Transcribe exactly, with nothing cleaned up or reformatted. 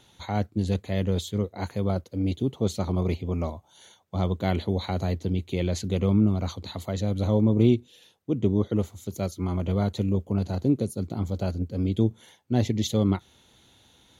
حات نزكايدو سروع أخبات ميتو توسخ مبريه بالله وهاب قال حوحات عيت ميكيل سقدوم نمرخت حفايشة بزهو مبريه ودبو حلو ففتات ما مدبات اللو كونتاتن كتسلت أنفتاتن تميتو ناشر دشتوا مع